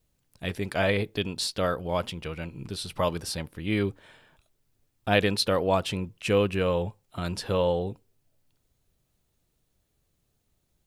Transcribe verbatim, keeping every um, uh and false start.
I think I didn't start watching JoJo, and this is probably the same for you. I didn't start watching JoJo until